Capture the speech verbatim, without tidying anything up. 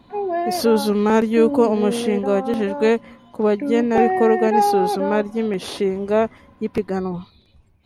isuzuma ry'uko umushinga wagejejwe ku bagenerwabikorwa n'isuzuma ry'imishinga y'ipiganwa